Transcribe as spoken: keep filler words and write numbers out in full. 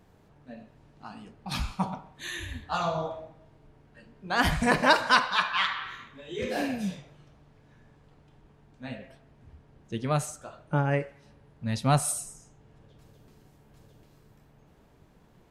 何？あ、いいよ。あのな言うたらないのか。じゃあいきますか。はい。お願いします。